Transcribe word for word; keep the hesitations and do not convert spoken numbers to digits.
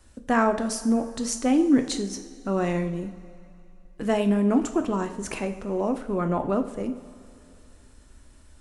But thou dost not disdain riches, O Ione. They know not what life is capable of who are not wealthy.